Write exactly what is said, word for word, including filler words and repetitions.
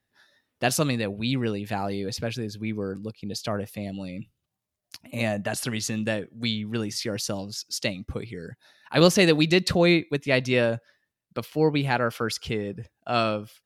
that's something that we really value, especially as we were looking to start a family. And that's the reason that we really see ourselves staying put here. I will say that we did toy with the idea before we had our first kid of